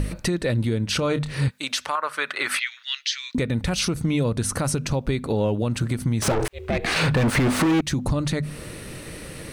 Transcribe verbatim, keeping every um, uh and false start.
and you enjoyed each part of it. If you want to get in touch with me or discuss a topic or want to give me some feedback, then feel free to contact